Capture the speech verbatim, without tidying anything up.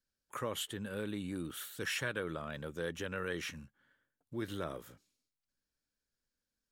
crossed in early youth the shadow line of their generation with love.